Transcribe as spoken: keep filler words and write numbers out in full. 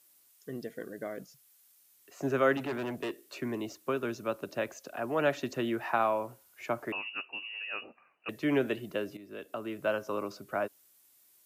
in different regards. Since I've already given a bit too many spoilers about the text, I won't actually tell you how Shocker. I do know that he does use it. I'll leave that as a little surprise.